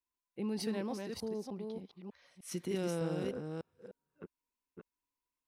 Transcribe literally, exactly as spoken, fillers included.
Émotionnellement, c'était trop compliqué. C'était... Euh, euh,